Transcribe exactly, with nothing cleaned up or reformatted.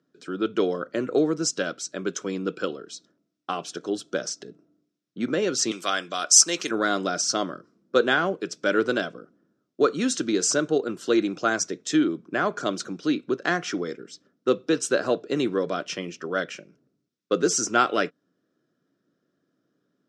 through the door and over the steps and between the pillars. Obstacles bested. You may have seen Vinebot snaking around last summer, but now it's better than ever. What used to be a simple inflating plastic tube now comes complete with actuators, the bits that help any robot change direction. But this is not like